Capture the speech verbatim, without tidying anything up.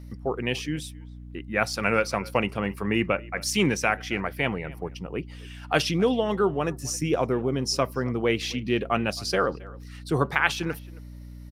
important issues. Yes, and I know that sounds funny coming from me, but I've seen this actually in my family, unfortunately. Uh, she no longer wanted to see other women suffering the way she did unnecessarily. So her passion